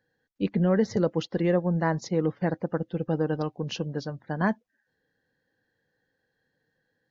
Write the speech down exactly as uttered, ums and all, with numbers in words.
Ignore si la posterior abundància i l'oferta pertorbadora del consum desenfrenat